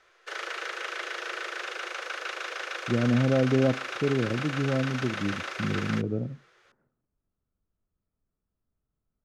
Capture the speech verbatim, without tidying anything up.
Yani herhalde yaptıkları herhalde güvenlidir diye düşünüyorum ya da